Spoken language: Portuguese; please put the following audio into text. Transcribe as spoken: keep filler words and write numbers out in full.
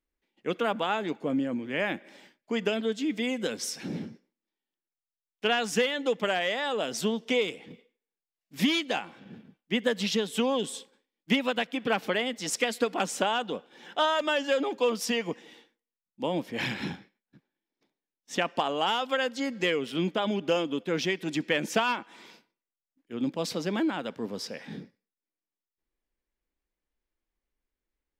Eu trabalho com a minha mulher cuidando de vidas, trazendo para elas o quê? Vida, vida de Jesus. Viva daqui para frente, esquece teu passado. Ah, mas eu não consigo. Bom, filho, se a palavra de Deus não está mudando o teu jeito de pensar, eu não posso fazer mais nada por você.